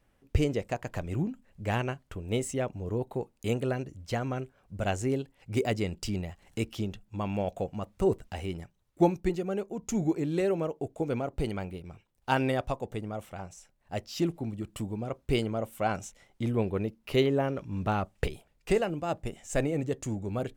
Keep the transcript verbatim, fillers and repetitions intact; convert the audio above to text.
Pinje kaka Cameroon, Ghana, Tunisia, Morocco, England, German, Brazil gi Argentina e kind mamoko mathoth ahinya. Kuom pinje mane otugo e lero mar okombe mar piny mangima, an ne apako piny mar France. Achiel kuom jotugo mar piny mar France iluongo ni Kylian Mbappe. Kylian Mbappe sani en jatugo mar